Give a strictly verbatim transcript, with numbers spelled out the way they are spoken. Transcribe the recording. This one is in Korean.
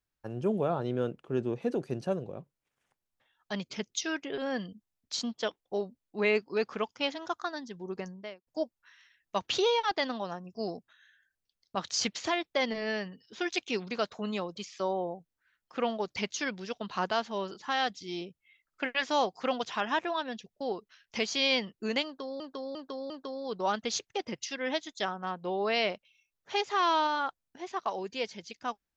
안 좋은 거야? 아니면 그래도 해도 괜찮은 거야? 아니, 대출은 진짜, 어, 왜, 왜 그렇게 생각하는지 모르겠는데, 꼭 막 피해야 되는 건 아니고, 막 집 살 때는 솔직히 우리가 돈이 어딨어. 그런 거 대출 무조건 받아서 사야지. 그래서 그런 거 잘 활용하면 좋고, 대신 은행도, 도, 도, 도 너한테 쉽게 대출을 해주지 않아. 너의 회사, 회사가 어디에 재직하고